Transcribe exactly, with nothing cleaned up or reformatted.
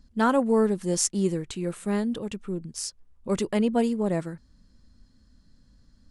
Not a word of this either to your friend or to Prudence, or to anybody whatever.